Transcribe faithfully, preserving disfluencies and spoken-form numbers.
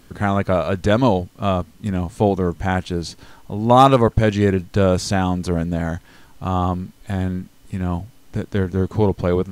kind of like a, a demo, uh, you know, folder of patches. A lot of arpeggiated uh, sounds are in there, um, and you know, they're they're cool to play with.